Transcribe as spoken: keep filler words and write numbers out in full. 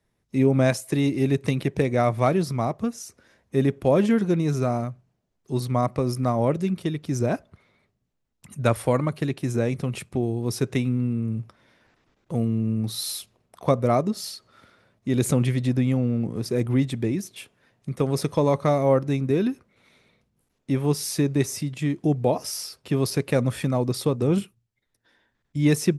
E o mestre, ele tem que pegar vários mapas, ele pode organizar os mapas na ordem que ele quiser, da forma que ele quiser. Então, tipo, você tem uns quadrados e eles são divididos em um... É grid-based. Então você coloca a ordem dele e você decide o boss que você quer no final da sua dungeon. E esse